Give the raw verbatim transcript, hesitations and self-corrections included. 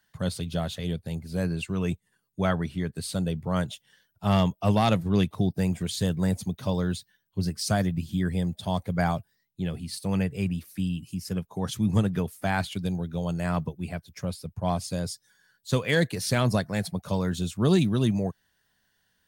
Presley, Josh Hader thing, because that is really why we're here at the Sunday brunch. Um, a lot of really cool things were said. Lance McCullers, was excited to hear him talk about, you know, he's throwing at eighty feet. He said, of course, we want to go faster than we're going now, but we have to trust the process. So, Eric, it sounds like Lance McCullers is really, really more